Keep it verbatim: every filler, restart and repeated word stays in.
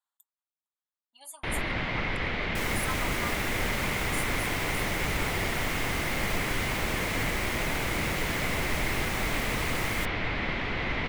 Using this